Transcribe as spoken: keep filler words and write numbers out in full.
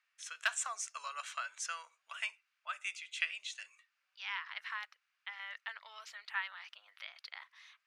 So that sounds a lot of fun. So why why did you change then? Yeah, I've had uh, an awesome time working in theatre,